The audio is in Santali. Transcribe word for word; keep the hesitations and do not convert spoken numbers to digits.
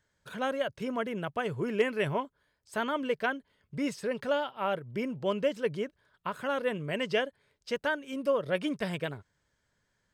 ᱟᱠᱷᱲᱟ ᱨᱮᱭᱟᱜ ᱛᱷᱤᱢ ᱟᱹᱰᱤ ᱱᱟᱯᱟᱭ ᱦᱩᱭ ᱞᱮᱱ ᱨᱮᱦᱚᱸ ᱥᱟᱱᱟᱢ ᱞᱮᱠᱟᱱ ᱵᱤᱥᱨᱤᱝᱠᱷᱚᱞᱟ ᱟᱨ ᱵᱤᱱ ᱵᱚᱱᱫᱮᱡ ᱞᱟᱹᱜᱤᱫ ᱟᱠᱷᱲᱟ ᱨᱮᱱ ᱢᱚᱱᱮᱡᱟᱨ ᱪᱮᱛᱟᱱ ᱤᱧ ᱫᱚ ᱨᱟᱹᱜᱤᱧ ᱛᱟᱦᱮᱸ ᱠᱟᱱᱟ ᱾